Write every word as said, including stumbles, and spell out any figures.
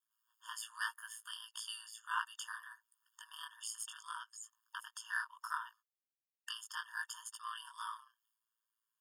has recklessly accused Robbie Turner, the man her sister loves, of a terrible crime, based on her testimony alone.